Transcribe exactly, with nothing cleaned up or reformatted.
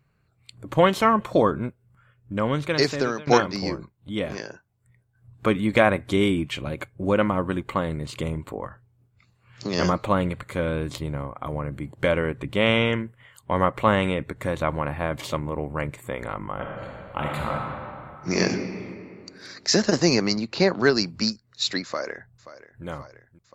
The points are important. No one's going to say they're, they're important not to important. you. Yeah. yeah. But you got to gauge, like, what am I really playing this game for? Yeah. Am I playing it because, you know, I want to be better at the game? Or am I playing it because I want to have some little rank thing on my icon? Yeah. Because that's the thing, I mean, you can't really beat Street Fighter. Fighter. No. Fighter.